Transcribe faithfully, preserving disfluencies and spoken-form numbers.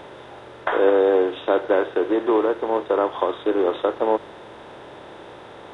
صد درصدی دولت محترم خواسته ریاست ما